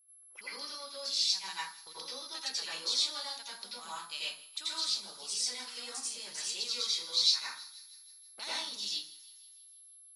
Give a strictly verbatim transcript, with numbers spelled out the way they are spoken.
共同同治したが、弟たちが幼少だったこともあって、長子のボギスラフよんせいが政治を主導した。だいに次